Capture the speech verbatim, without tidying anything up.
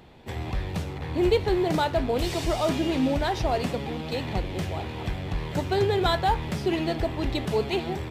Hindi film निर्माता बोनी कपूर और जूही मोना शौरी कपूर के घर पे हुआ था। वो फिल्म निर्माता सुरिंदर कपूर के पोते हैं